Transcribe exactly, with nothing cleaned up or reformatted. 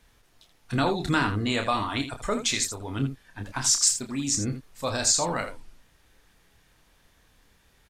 An old man nearby approaches the woman and asks the reason for her sorrow.